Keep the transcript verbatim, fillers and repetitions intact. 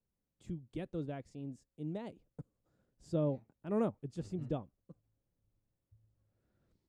to get those vaccines in May. So, I don't know. It just mm-hmm. seems dumb.